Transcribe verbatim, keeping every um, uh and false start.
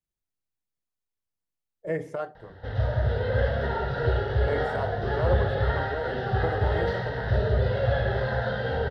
Exacto, exacto, claro, pues si no, no puedes. Pero con eso, como